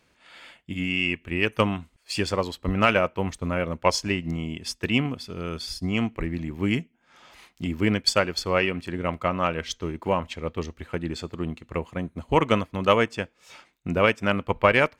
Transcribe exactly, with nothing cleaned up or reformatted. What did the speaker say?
И при этом все сразу вспоминали о том, что, наверное, последний стрим с, с ним провели вы. И вы написали в своем телеграм-канале, что и к вам вчера тоже приходили сотрудники правоохранительных органов. Но давайте, давайте, наверное, по порядку.